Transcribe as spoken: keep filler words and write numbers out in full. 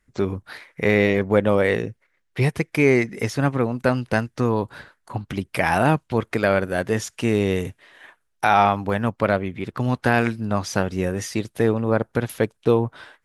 Tú, eh, bueno, eh, fíjate que es una pregunta un tanto complicada porque la verdad es que, ah, bueno, para vivir como tal no sabría decirte un lugar perfecto.